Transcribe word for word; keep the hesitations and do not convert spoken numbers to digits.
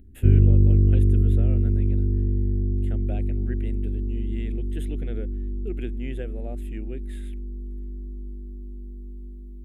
food like, like most of us are, and then they're going to come back and rip into the new year. Look, just looking at a little bit of news over the last few weeks,